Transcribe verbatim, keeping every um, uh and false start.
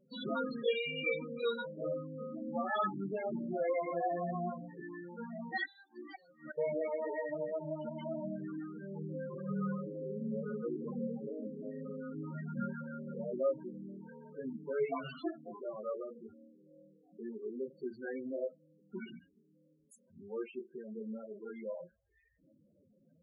We will lift his name up and worship him no matter where you are.